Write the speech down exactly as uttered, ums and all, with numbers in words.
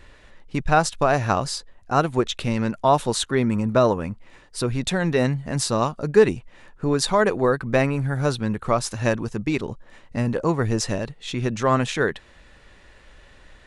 He passed by a house, out of which came an awful screaming and bellowing, so he turned in and saw a Goody, who was hard at work banging her husband across the head with a beetle, and over his head she had drawn a shirt.